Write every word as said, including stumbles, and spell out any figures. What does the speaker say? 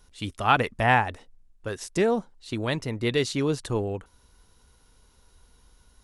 She thought it bad, but still she went and did as she was told.